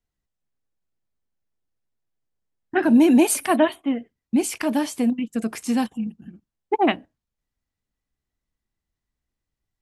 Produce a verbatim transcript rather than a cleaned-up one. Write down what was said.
なんか目、目しか出して、目しか出してない人と口出してる。ね